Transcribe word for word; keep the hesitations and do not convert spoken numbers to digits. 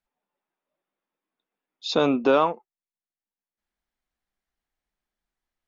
S anda?